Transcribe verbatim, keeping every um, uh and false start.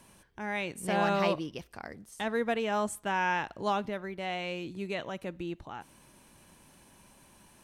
All right. So they won Hy-Vee gift cards. Everybody else that logged every day, you get like a B plus.